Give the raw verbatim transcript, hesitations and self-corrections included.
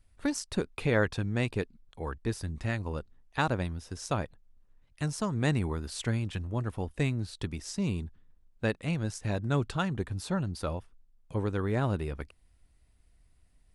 Chris took care to make it, or disentangle it, out of Amos's sight, and so many were the strange and wonderful things to be seen that Amos had no time to concern himself over the reality of it.